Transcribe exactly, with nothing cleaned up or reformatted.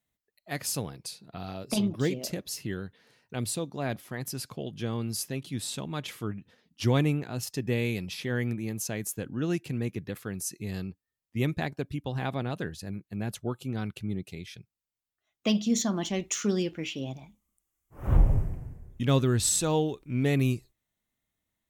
Excellent. Uh, some great you. tips here. And I'm so glad, Frances Cole Jones, thank you so much for joining us today and sharing the insights that really can make a difference in the impact that people have on others. And, and that's working on communication. Thank you so much. I truly appreciate it. You know, there are so many